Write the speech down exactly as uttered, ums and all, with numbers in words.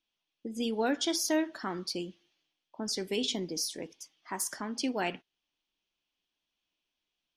The Worcester County Conservation District has county-wide